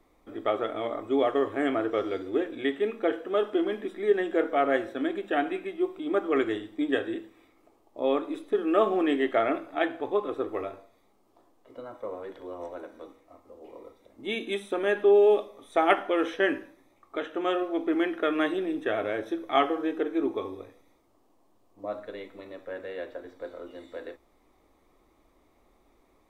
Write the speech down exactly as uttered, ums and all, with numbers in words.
के पास जो ऑर्डर हैं हमारे पास लगे हुए, लेकिन कस्टमर पेमेंट इसलिए नहीं कर पा रहा है इस समय कि चांदी की जो कीमत बढ़ गई इतनी ज़्यादा और स्थिर न होने के कारण आज बहुत असर पड़ा। कितना प्रभावित हुआ होगा लगभग आप लोगों का? जी इस समय तो साठ परसेंट कस्टमर वो पेमेंट करना ही नहीं चाह रहा है, सिर्फ ऑर्डर दे करके रुका हुआ है। बात करें एक महीने पहले या चालीस पैंतालीस दिन पहले?